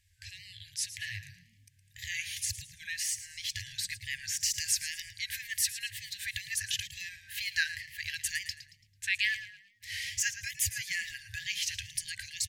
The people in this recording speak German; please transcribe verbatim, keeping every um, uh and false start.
kommen, um zu bleiben. Rechtspopulisten nicht ausgebremst. Das waren Informationen von Sophie Tonges in Stockholm. Vielen Dank für Ihre Zeit. Sehr gerne. Seit bald zwei Jahren berichtet unsere Korrespondentin